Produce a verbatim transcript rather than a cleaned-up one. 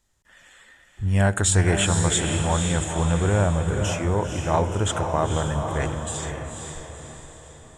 N'hi ha que segueixen la cerimònia fúnebre amb atenció i d'altres que parlen entre ells.